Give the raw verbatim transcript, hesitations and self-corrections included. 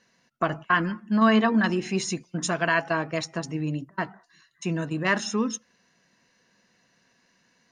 Per tant, no era un edifici consagrat a aquestes divinitats, sinó diversos